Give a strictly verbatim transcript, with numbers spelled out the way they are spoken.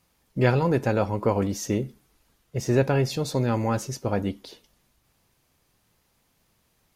Garland est alors encore au lycée, et ses apparitions sont néanmoins assez sporadiques.